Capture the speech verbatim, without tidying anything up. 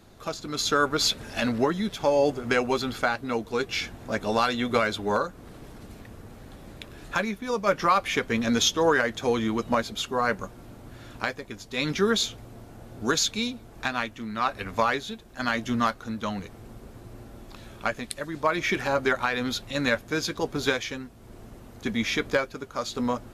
customer service, and were you told there was in fact no glitch, like a lot of you guys were? How do you feel about drop shipping and the story I told you with my subscriber? I think it's dangerous, risky, and I do not advise it, and I do not condone it. I think everybody should have their items in their physical possession to be shipped out to the customer